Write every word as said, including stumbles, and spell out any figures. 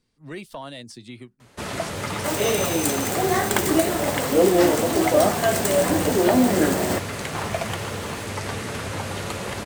refinances, you could...